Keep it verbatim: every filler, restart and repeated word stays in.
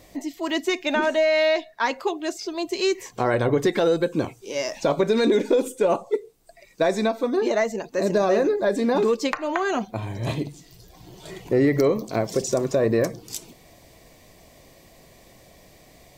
Food you're taking out there. I cook this for me to eat. All right, I'll go take a little bit now. Yeah. So I put in my noodle stock. That's enough for me? Yeah, that's enough. That's hey, enough. Darling, that's enough? Don't take no more, you know. All right. There you go. I put some inside there.